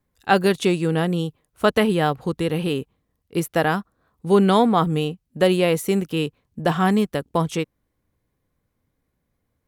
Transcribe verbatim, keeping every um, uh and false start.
اگرچہ یونانی فتح یاب ہوتے رہے اس طرح وہ نو ماہ میں دریائے سندھ کے دہانے تک پہنچے ۔